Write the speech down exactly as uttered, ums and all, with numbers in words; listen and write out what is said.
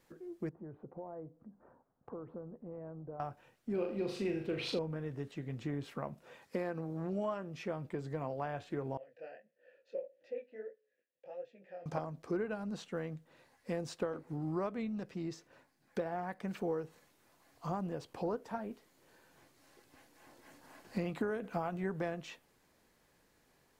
with your supply person, and uh, you'll, you'll see that there's so many that you can choose from. And one chunk is going to last you a long time. So take your polishing compound, put it on the string, and start rubbing the piece back and forth on this. Pull it tight. Anchor it onto your bench.